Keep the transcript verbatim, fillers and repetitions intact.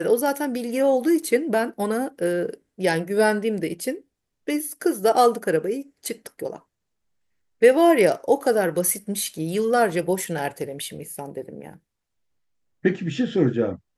O zaten bilgi olduğu için ben ona e, yani güvendiğim de için biz kızla aldık arabayı çıktık yola. Ve var ya o kadar basitmiş ki yıllarca boşuna ertelemişim İhsan dedim ya. Peki bir şey soracağım.